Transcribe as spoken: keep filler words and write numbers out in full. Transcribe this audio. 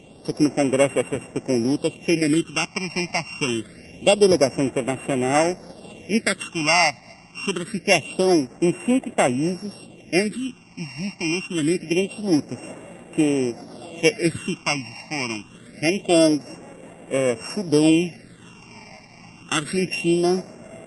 No Congresso S S P Conlutas, foi o momento da apresentação da delegação internacional, em particular sobre a situação em cinco países onde existem nesse momento grandes lutas. Que esses países foram Hong Kong, é, Sudão, Argentina